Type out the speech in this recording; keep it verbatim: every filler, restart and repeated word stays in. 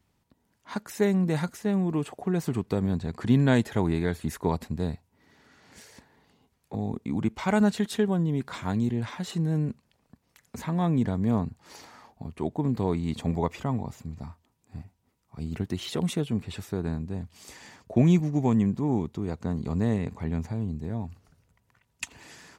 학생 대 학생으로 초콜릿을 줬다면 제가 그린라이트라고 얘기할 수 있을 것 같은데 어, 우리 팔일칠칠 번님이 강의를 하시는 상황이라면 어, 조금 더 이 정보가 필요한 것 같습니다. 네. 아, 이럴 때 희정 씨가 좀 계셨어야 되는데 공이구구 번님도 또 약간 연애 관련 사연인데요.